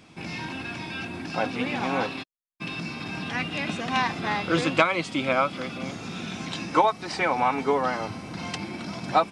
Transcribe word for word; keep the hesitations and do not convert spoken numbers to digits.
What you doing? Back there's the hat back. There's the Dynasty house right there. Go up this hill, Mom, and go around. Up.